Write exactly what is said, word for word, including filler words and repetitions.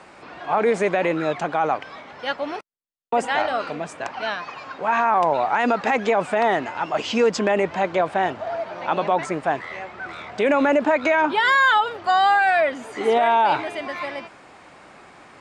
How do you say that in uh, Tagalog? Yeah, kumusta? Kumusta? Kumusta? Yeah. Wow, I'm a Pacquiao fan. I'm a huge Manny Pacquiao fan. I'm a boxing fan. Do you know Manny Pacquiao? Yeah, of course. He's yeah. very famous in the Philippines.